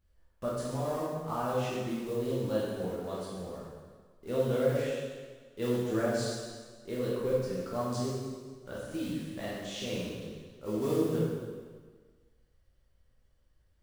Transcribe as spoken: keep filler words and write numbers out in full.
But tomorrow I should be William Ledford once more, ill-nourished, ill-dressed, ill-equipped and clumsy, a thief and shamed, a wound of